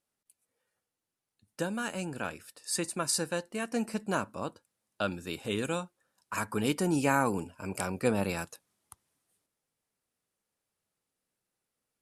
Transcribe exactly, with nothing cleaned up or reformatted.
Dyma enghraifft sut mae sefydliad yn cydnabod, ymddiheuro a gwneud yn iawn am gamgymeriad.